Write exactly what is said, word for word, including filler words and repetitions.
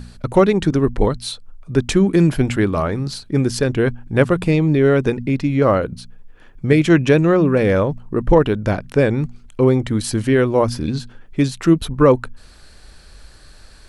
According to the reports, the two infantry lines in the center never came nearer than eighty yards. Major General Reille reported that then, owing to severe losses, his troops broke